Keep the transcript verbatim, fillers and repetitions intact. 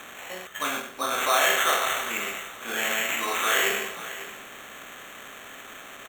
When, when the fire truck is leaving, do they make you afraid?